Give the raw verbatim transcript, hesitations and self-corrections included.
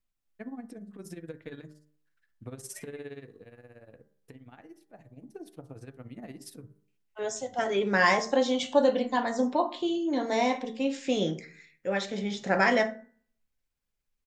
É muito, inclusive, daquele. Você é, tem mais perguntas para fazer para mim? É isso? Eu separei mais para a gente poder brincar mais um pouquinho, né? Porque, enfim, eu acho que a gente trabalha